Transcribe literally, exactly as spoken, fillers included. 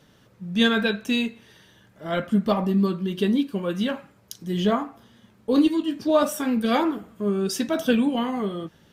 bien adapté à la plupart des modes mécaniques, on va dire, déjà. Au niveau du poids, cinq grammes, euh, c'est pas très lourd, hein, euh,